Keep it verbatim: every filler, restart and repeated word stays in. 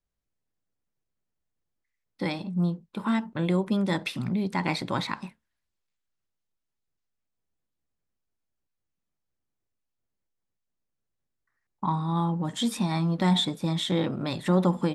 对，你花溜冰的频率大概是多少呀？哦，我之前一段时间是每周都会